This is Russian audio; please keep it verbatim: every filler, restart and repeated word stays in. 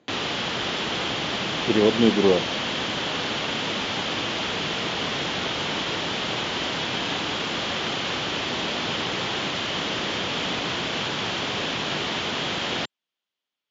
Переводной игра.